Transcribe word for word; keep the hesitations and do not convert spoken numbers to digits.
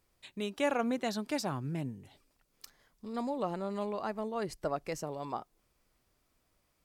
Niin kerro, miten sun kesä on mennyt? No mullahan on ollut aivan loistava kesäloma.